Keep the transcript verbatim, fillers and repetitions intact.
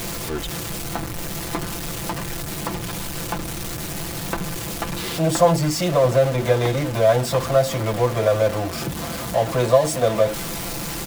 Nous sommes ici dans une des galeries de Ain Sokhna sur le bord de la mer Rouge, en présence d'un bâtiment.